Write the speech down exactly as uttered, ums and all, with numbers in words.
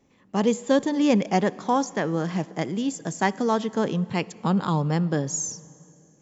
But it's certainly an added cost that will have at least a psychological impact on our members.